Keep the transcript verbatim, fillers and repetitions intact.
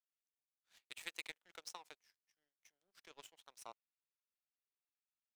Et tu fais tes calculs comme ça, en fait, tu tu tu bouges tes ressources comme ça.